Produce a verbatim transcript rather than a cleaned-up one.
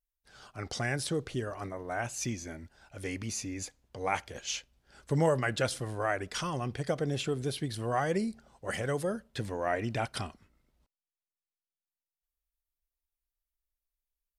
on plans to appear on the last season of A B C's Blackish. For more of my Just for Variety column, pick up an issue of this week's Variety or head over to variety dot com.